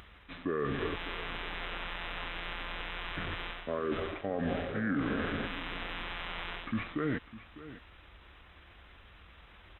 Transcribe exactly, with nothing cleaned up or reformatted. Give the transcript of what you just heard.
said, I've come here to say, to say.